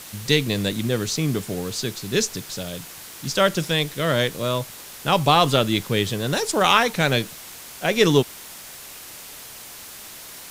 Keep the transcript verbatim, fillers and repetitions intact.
Dignan that you've never seen before, a sadistic side, you start to think, all right, well, now Bob's out of the equation. And that's where I kind of, I get a little